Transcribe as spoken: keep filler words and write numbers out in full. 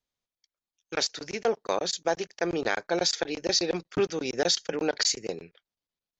L'estudi del cos va dictaminar que les ferides eren produïdes per un accident.